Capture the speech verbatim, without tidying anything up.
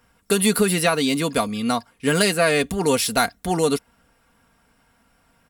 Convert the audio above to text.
根据科学家的研究表明呢，人类在部落时代，部落的